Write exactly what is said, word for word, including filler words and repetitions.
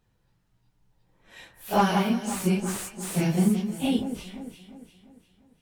Five, six, seven, eight.